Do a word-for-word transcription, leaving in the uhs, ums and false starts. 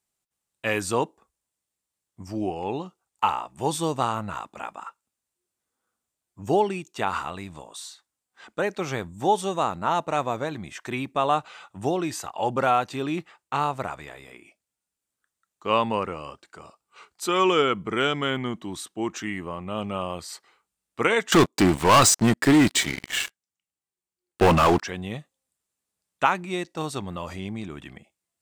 Ezop, vôl a vozová náprava. Voli ťahali voz. Pretože vozová náprava veľmi škrípala, voli sa obrátili a vravia jej. Kamarátka, celé bremeno tu spočíva na nás. Prečo ty vlastne kričíš? Ponaučenie? Tak je to s mnohými ľuďmi.